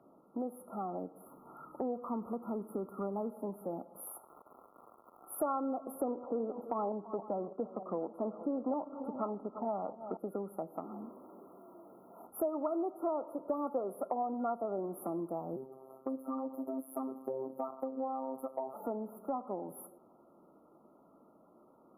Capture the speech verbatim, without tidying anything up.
miscarriage, or complicated relationships. Some simply find the day difficult and choose not to come to church, which is also fine. So when the church gathers on Mothering Sunday, we try to do something that the world often struggles